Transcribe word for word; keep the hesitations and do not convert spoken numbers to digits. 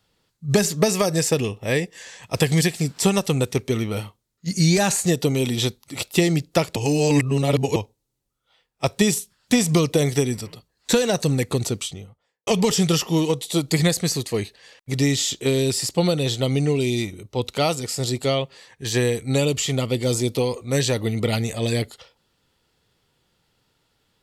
bez, bezvádne sedl, hej? A tak mi řekni, co na tom netrpělivého? Jasně to měli, že chtějí mít takto holnu nebo a ty, ty jsi byl ten, který toto. Co je na tom nekoncepčního? Odbočím trošku od těch nesmyslů tvojich. Když e, si vzpomeneš na minulý podcast, jak jsem říkal, že nejlepší na Vegas je to, ne že jak oni brání, ale jak